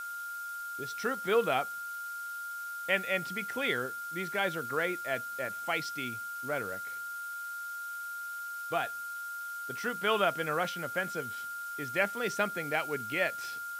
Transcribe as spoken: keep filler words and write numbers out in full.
This troop buildup, and and to be clear, these guys are great at, at feisty rhetoric. But the troop buildup in a Russian offensive is definitely something that would get